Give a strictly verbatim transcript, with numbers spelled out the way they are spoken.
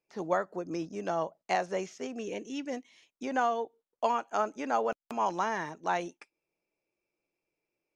to work with me, you know, as they see me. And even, you know, on on, you know, when I'm online, like